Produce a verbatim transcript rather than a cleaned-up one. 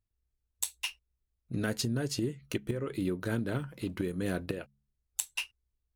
Naci naci kipito i Uganda i dwe me adek